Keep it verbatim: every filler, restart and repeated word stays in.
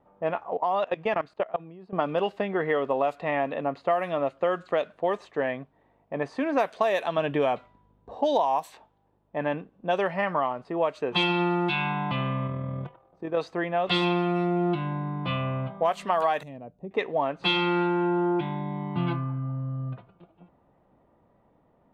And I'll, again, I'm, start, I'm using my middle finger here with the left hand, and I'm starting on the third fret, fourth string. And as soon as I play it, I'm going to do a pull off and then another hammer on. See, watch this. See those three notes? Watch my right hand. I pick it once.